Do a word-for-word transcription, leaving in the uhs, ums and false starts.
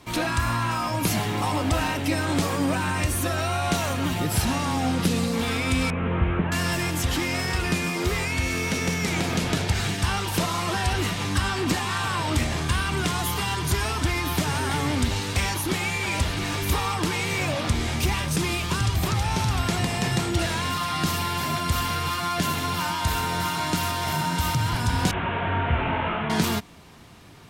Clouds on the blackened horizon, it's haunting me and it's killing me. I'm falling, I'm down, I'm lost and to be found. It's me, for real, catch me, I'm falling down.